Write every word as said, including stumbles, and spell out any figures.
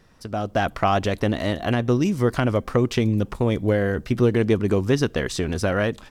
It's about that project. And, and, and I believe we're kind of approaching the point where people are going to be able to go visit there soon. Is that right?